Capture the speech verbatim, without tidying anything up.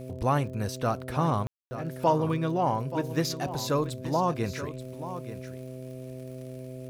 blindness dot com and following along with this episode's blog entry.